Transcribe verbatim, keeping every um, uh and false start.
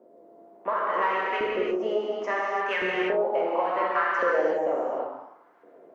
Motley Christie, Just Tiempo, and Gordon Archer Ransom.